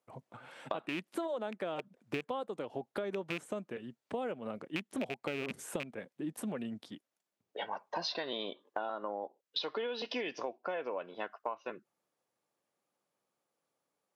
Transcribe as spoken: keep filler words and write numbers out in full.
だっていつもなんかデパートとか北海道物産展いっぱいあるもん。なんかいつも北海道物産展でいつも人気。いやまあ確かにあの食料自給率北海道は にひゃくパーセント